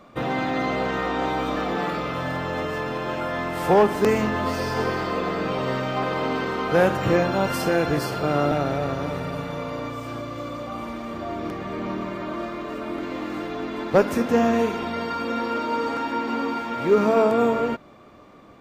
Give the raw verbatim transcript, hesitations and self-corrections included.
For things that cannot satisfy, but today you heard